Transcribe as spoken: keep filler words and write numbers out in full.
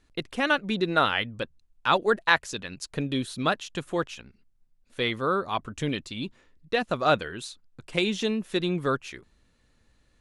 It cannot be denied, but outward accidents conduce much to fortune. Favor, opportunity, death of others, occasion fitting virtue.